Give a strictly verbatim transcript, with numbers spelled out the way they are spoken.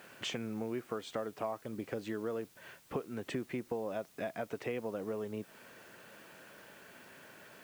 When we first started talking, because you're really putting the two people at at the table that really need